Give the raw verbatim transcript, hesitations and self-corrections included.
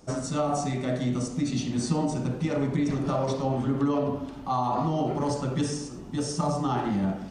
Ассоциации какие-то с тысячами солнц, это первый признак того, что он влюблен, а, ну, просто без, без сознания.